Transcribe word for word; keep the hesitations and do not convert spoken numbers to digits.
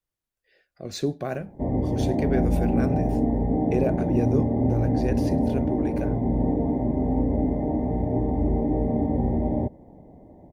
El seu pare, José Quevedo Fernández, era aviador de l'exèrcit republicà.